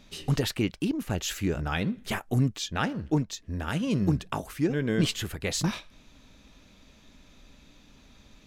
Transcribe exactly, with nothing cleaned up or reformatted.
Und das gilt ebenfalls für... Nein. Ja, und... Nein. Und nein. Und auch für... Nö, nö. Nicht zu vergessen... Ach.